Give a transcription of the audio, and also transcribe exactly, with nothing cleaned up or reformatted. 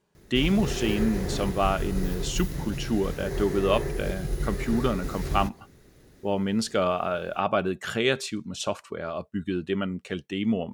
demoscenen, som var en subkultur, der dukkede op, da computerne kom frem, hvor mennesker arbejdede kreativt med software og byggede det, man kaldte demoer